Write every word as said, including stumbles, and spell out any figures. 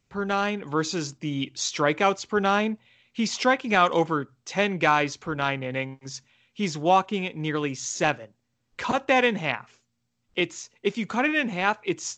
per nine versus the strikeouts per nine. He's striking out over ten guys per nine innings. He's walking at nearly seven. Cut that in half. It's if you cut it in half, it's